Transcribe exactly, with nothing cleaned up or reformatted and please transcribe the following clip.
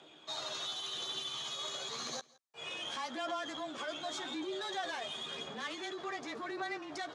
হায়দ্রাবাদ এবং ভারতবর্ষের বিভিন্ন জায়গায় নারীদের উপরে যে পরিমাণে নির্যাতন